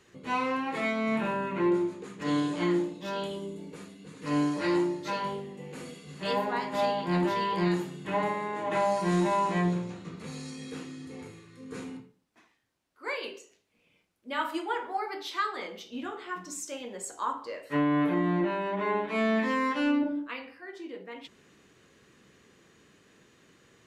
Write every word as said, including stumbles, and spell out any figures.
Great! Now if you want more of a challenge, you don't have to stay in this octave. I encourage you to venture